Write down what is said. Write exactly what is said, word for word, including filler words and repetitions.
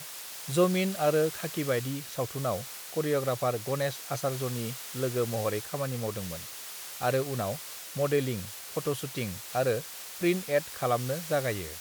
जमीन आरो खाकी बायदि सावथुनाव करिय'ग्राफार गणेश आचार्यनि लोगो महरै खामानि मावदोंमोन आरो उनाव मडेलिं, फट' शुटिं आरो प्रिन्ट एड खालामनो जागायो।